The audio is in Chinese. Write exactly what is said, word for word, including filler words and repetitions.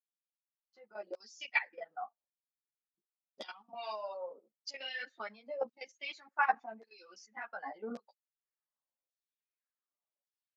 这个游戏改编的。然后这个索尼这个 PlayStation 五上这个游戏，它本来就是